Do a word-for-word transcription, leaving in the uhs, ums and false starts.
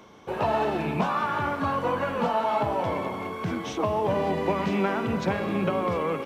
Oh, my mother-in-law, so open and tender.